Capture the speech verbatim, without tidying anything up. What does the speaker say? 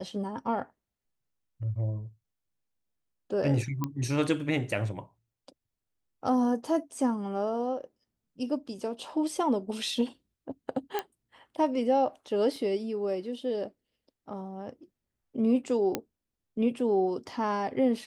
是男二。然后，那你对，说说你说说这部片讲什么？呃，他讲了一个比较抽象的故事，它比较哲学意味，就是呃，女主女主她认识。